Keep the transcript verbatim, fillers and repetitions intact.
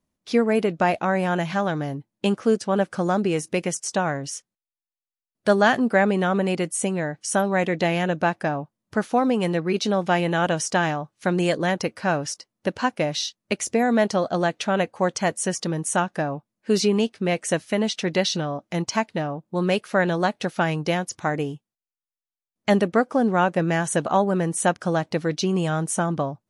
curated by Ariana Hellerman, includes one of Colombia's biggest stars. The Latin Grammy-nominated singer-songwriter Diana Bucco, performing in the regional vallenato style from the Atlantic coast, the Pukish, experimental electronic quartet system in Saco, whose unique mix of Finnish traditional and techno will make for an electrifying dance party. And the Brooklyn Raga massive all-women sub-collective Regini Ensemble,